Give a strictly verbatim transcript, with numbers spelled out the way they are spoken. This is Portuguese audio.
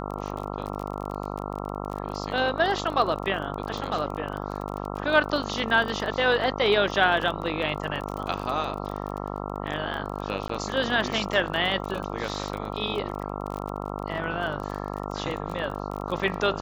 Assim, uh, mas acho que não vale a pena. Acho que não vale a pena. Porque agora todos os ginásios, até eu, até eu já, já me liguei à internet lá. Ahá. É verdade. Já, já os ginásios têm internet. Já te ligaste à internet. E... É verdade. Cheio de medo. Confio em todos.